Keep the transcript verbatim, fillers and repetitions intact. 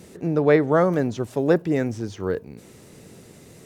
the way Romans or Philippians is written.